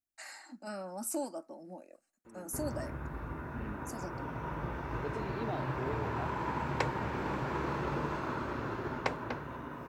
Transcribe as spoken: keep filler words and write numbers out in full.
うん、まあ、そうだと思うよ。うん、そうだよ。うん、そうだと思う。別に今はどう